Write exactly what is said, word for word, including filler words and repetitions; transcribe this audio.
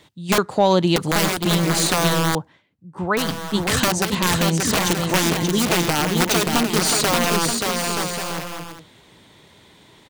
your quality of life being so great because of having such a great leader that which I think is so, so